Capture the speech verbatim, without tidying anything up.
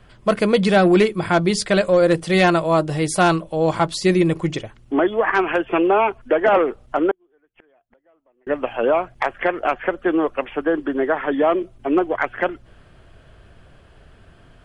marka ma jiraan weli maxaabiis kale oo Eritreana oo aad haysaan oo xabsiyadiina ku jira? may waxaan haysanaa dagaal annagu Eritrea dagaal baan naga dhaxaya askar askarteenu qabsadeen binaga hayaan annagu askar